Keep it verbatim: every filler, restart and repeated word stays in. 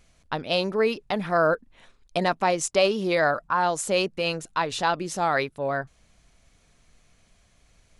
I'm angry and hurt, and if I stay here, I'll say things I shall be sorry for.